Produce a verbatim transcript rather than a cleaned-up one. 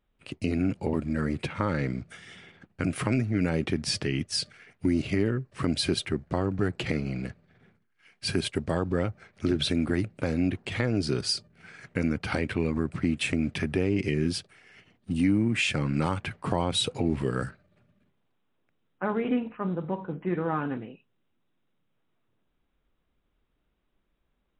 in Ordinary Time. And from the United States, we hear from Sister Barbara Kane. Sister Barbara lives in Great Bend, Kansas, and the title of her preaching today is, You Shall Not Cross Over. A reading from the book of Deuteronomy.